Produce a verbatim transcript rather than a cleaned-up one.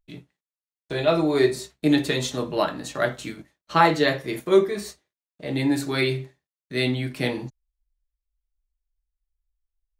So in other words, inattentional blindness, right? You hijack their focus, and in this way, then you can